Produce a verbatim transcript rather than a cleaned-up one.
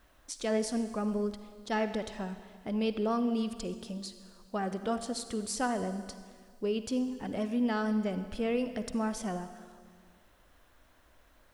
Jellison grumbled, jibed at her, and made long leave-takings, while the daughter stood silent, waiting and every now and then peering at Marcella,